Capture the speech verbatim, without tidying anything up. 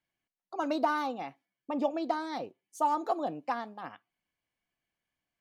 ก็มันไม่ได้ไงมันยกไม่ได้ซ้อมก็เหมือนกันน่ะ